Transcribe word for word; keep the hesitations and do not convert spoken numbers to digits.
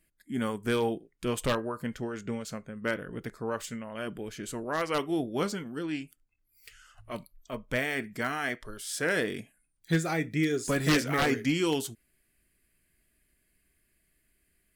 you know, they'll they'll start working towards doing something better with the corruption and all that bullshit. So Ra's al Ghul wasn't really a a bad guy per se. His ideas, but his ideals.